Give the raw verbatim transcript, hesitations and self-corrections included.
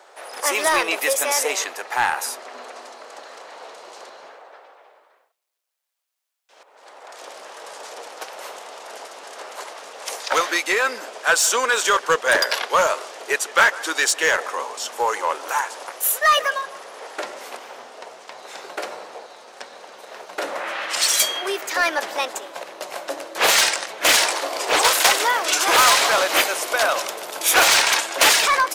Seems we need dispensation to pass. We'll begin as soon as you're prepared. Well, it's back to the scarecrows for your last... Slay them! We've time aplenty. How fell it with a spell?